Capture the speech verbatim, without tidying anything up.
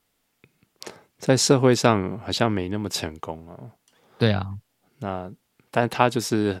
在社会上好像没那么成功哦。对啊，那但他就是